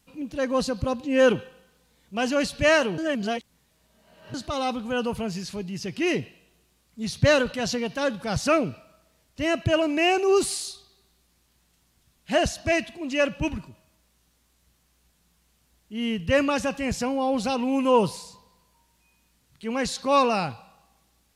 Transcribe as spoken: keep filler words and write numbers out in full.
entregou seu próprio dinheiro. Mas eu espero, as palavras que o vereador Francisco foi disse aqui, espero que a secretária de Educação tenha pelo menos respeito com o dinheiro público e dê mais atenção aos alunos, que uma escola